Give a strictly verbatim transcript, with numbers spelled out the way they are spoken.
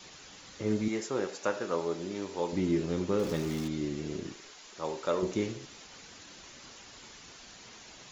And we also have started our new hobby. You remember when we our karaoke?